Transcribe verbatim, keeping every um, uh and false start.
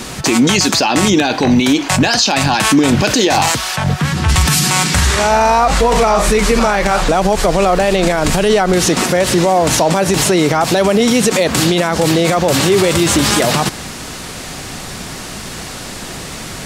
ถึงยี่สิบสามมีนาคมนี้ณชายหาดเมืองพัทยาครับพวกเราซิกที่มายครับแล้วพบกับพวกเราได้ในงานพัทยามิวสิกเฟสติวัลสองพันสิบสี่ครับในวันที่ยี่สิบเอ็ดมีนาคมนี้ครับผมที่เวทีสีเขียวครับ